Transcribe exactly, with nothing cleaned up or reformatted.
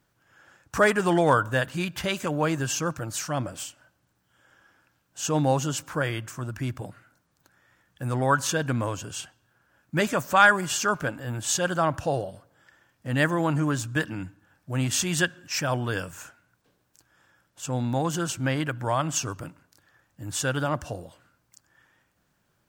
Pray to the Lord that he take away the serpents from us." So Moses prayed for the people. And the Lord said to Moses, "Make a fiery serpent and set it on a pole, and everyone who is bitten, when he sees it, shall live." So Moses made a bronze serpent and set it on a pole.